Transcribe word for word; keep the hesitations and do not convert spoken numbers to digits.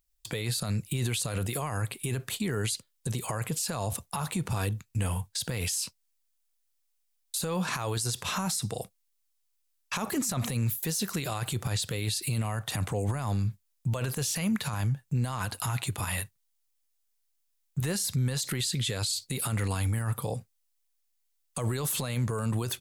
space on either side of the ark, it appears that the ark itself occupied no space. So how is this possible? How can something physically occupy space in our temporal realm, but at the same time not occupy it? This mystery suggests the underlying miracle. A real flame burned with